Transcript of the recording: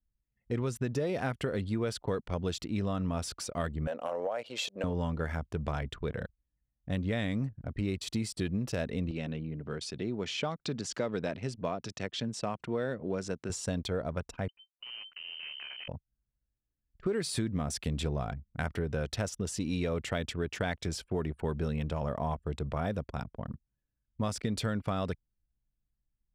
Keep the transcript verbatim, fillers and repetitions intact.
It was the day after a U S court published Elon Musk's argument on why he should no longer have to buy Twitter. And Yang, a P H D student at Indiana University, was shocked to discover that his bot detection software was at the center of a typo. Twitter sued Musk in July after the Tesla C E O tried to retract his forty-four billion dollars offer to buy the platform. Musk in turn filed a